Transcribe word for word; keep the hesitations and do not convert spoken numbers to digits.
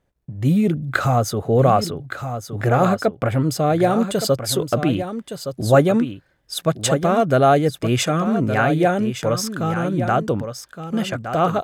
दीर्घासु होरासु ग्राहकप्रशंसायां च सत्सु अपि वयं स्वच्छतादलाय तेषां न्याय्यान् पुरस्कारान् दातुं न शक्ताः।